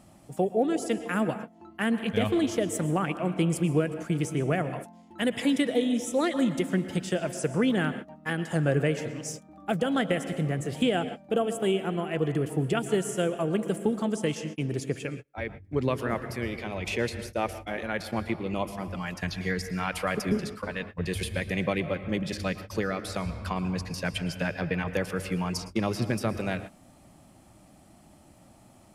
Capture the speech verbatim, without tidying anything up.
for almost an hour, and it yeah. definitely shed some light on things we weren't previously aware of, and it painted a slightly different picture of Sabrina and her motivations. I've done my best to condense it here, but obviously I'm not able to do it full justice, so I'll link the full conversation in the description. I would love for an opportunity to kind of like share some stuff, and I just want people to know up front that my intention here is to not try to discredit or disrespect anybody, but maybe just like clear up some common misconceptions that have been out there for a few months. You know, this has been something that